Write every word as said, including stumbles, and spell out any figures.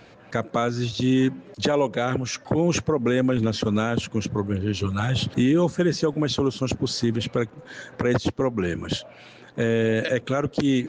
capazes de dialogarmos com os problemas nacionais, com os problemas regionais e oferecer algumas soluções possíveis para, para esses problemas. É, é claro que